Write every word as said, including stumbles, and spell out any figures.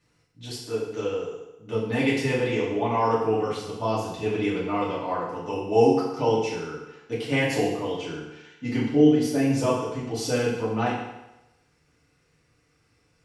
just the the the negativity of one article versus the positivity of another article, the woke culture, the cancel culture. You can pull these things up that people said from night